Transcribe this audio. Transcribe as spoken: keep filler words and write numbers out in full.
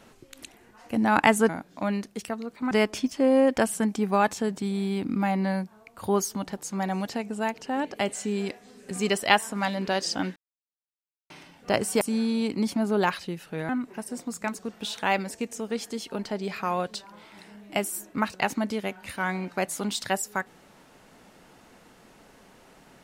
Genau, also und ich glaube, so kann man, der Titel, das sind die Worte, die meine Großmutter zu meiner Mutter gesagt hat, als sie sie das erste Mal in Deutschland, da ist ja sie nicht mehr so lacht wie früher. Rassismus ganz gut beschreiben, es geht so richtig unter die Haut. Es macht erstmal direkt krank, weil es so ein Stressfaktor